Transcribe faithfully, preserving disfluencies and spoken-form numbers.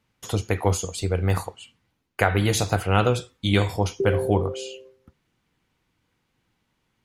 rostros pecosos y bermejos, cabellos azafranados y ojos perjuros.